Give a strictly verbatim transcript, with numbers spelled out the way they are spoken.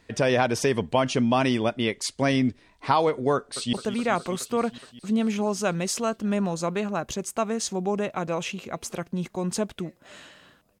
tell you how to save a bunch of money. Let me explain how it works. Otevírá prostor, v němž lze myslet mimo zaběhlé představy, svobody a dalších abstraktních konceptů.